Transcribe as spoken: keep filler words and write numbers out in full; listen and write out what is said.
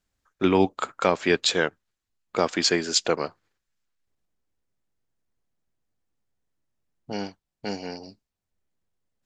लोग काफी अच्छे हैं। काफी सही सिस्टम है। हम्म। हम्म।